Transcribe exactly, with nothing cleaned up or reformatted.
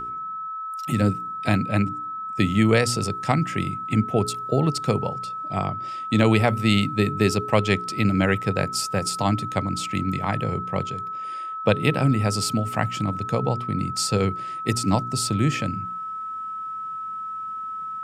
you know, and and the U S as a country imports all its cobalt. Uh, you know, we have the, the there's a project in America that's that's starting to come on stream, the Idaho project, but it only has a small fraction of the cobalt we need. So it's not the solution.